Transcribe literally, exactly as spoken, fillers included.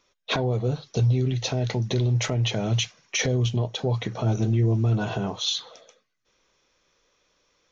However, the newly titled Dillon Trenchard chose not to occupy the newer manor house.